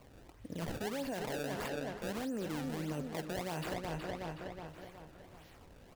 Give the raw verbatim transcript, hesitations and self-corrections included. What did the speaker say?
Les seves arrels eren l'origen del poble basc.